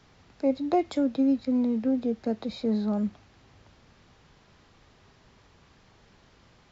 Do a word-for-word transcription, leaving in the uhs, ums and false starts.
передача удивительные люди пятый сезон